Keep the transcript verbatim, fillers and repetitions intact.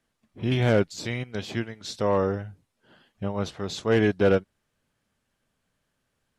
He had seen "The Shooting Star" and was persuaded that a